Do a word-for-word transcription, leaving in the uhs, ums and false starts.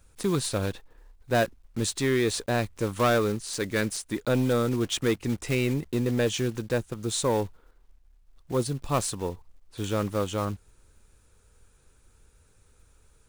to assert that mysterious act of violence against the unknown which may contain in a measure the death of the soul was impossible to Jean Valjean.